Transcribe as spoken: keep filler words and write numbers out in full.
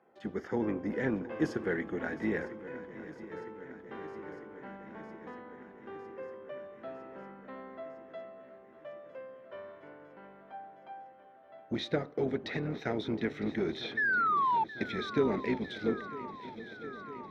Withholding the end is a very good idea. We stock over ten thousand different goods. If you're still unable to look